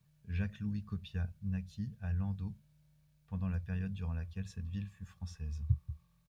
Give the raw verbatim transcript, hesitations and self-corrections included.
Jacques-Louis Coppiat naquit à Landau pendant la période durant laquelle cette ville fut française.